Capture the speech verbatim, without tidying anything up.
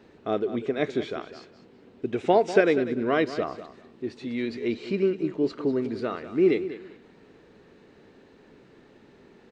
uh, that we can exercise. The default setting in RideSoft is to use a heating equals cooling design, meaning